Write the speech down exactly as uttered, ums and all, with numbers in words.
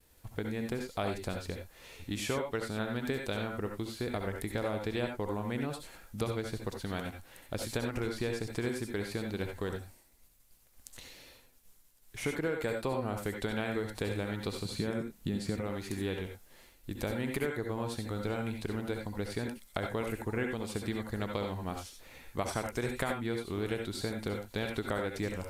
pendientes a distancia. Y yo personalmente también me propuse a practicar la batería por lo menos dos veces por semana. Así también reducía ese estrés y presión de la escuela. Yo creo que a todos nos afectó en algo este aislamiento social y encierro domiciliario. Y también creo que podemos encontrar un instrumento de descompresión al cual recurrir cuando sentimos que no podemos más. Bajar tres cambios, o ir a tu centro, tener tu cable a tierra.